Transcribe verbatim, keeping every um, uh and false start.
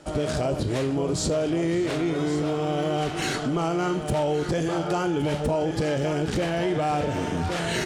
ختم المرسلین منم فاتح قلب فاتح خیبر